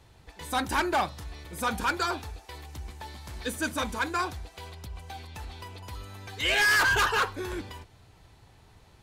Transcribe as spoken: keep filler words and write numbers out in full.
Santander! Santander? Ist das Santander? Ja!